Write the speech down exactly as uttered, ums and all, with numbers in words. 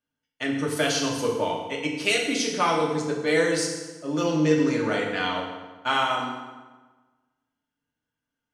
and professional football. It, it can't be Chicago because the Bears a little middling right now. Um,